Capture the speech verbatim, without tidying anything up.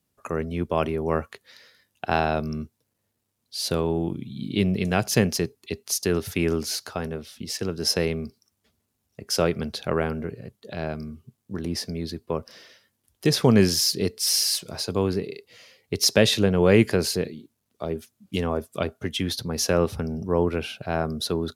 or a new body of work. Um, so in in that sense, it it still feels kind of, you still have the same excitement around um, releasing music, but this one is, it's, I suppose it, it's special in a way because I've, you know, I've I produced it myself and wrote it, um, so it was